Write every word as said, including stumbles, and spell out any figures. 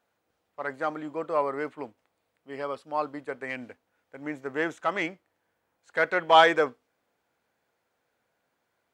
For example, you go to our wave flume, we have a small beach at the end. That means the waves coming scattered by the